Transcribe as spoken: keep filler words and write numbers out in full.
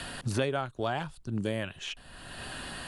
Zadok laughed and vanished.